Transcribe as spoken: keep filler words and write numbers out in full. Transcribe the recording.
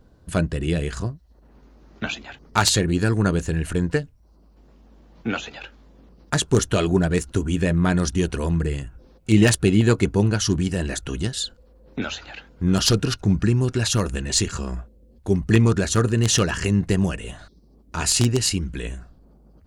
¿Infantería, hijo? No, señor. ¿Has servido alguna vez en el frente? No, señor. ¿Has puesto alguna vez tu vida en manos de otro hombre y le has pedido que ponga su vida en las tuyas? No, señor. Nosotros cumplimos las órdenes, hijo. Cumplimos las órdenes o la gente muere. Así de simple.